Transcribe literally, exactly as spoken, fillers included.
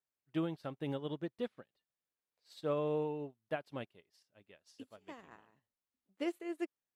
doing something a little bit different. So that's my case, I guess, if I'm making Yeah. This is a